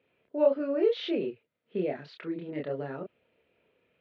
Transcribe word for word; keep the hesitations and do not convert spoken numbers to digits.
"Well, who is she?" he asked, reading it aloud.